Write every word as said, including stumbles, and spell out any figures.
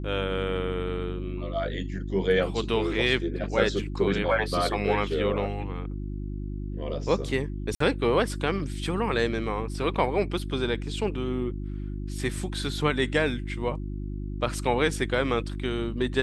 Voilà, Hem, édulcoré un petit peu, genre, redorer, c'était p ouais, version édulcorer, rendre ça à moins l'époque, heu, voilà. violent, heu. Voilà, c'est OK. ça. Mais c'est vrai que ouais, c'est quand même violent la M M A, hein. C'est vrai qu'en vrai, on peut se poser la question de c'est fou que ce soit légal, tu vois? Parce qu'en vrai, c'est quand même un truc, heu, médiatique